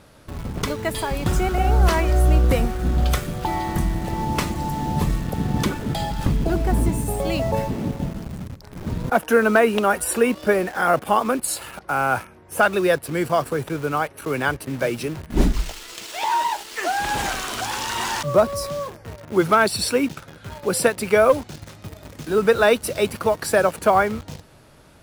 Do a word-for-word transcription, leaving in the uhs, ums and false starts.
Lucas, are you chilling or are you sleeping? Lucas is asleep. After an amazing night's sleep in our apartment, uh, sadly we had to move halfway through the night through an ant invasion. But we've managed to sleep. We're set to go. A little bit late, eight o'clock set off time.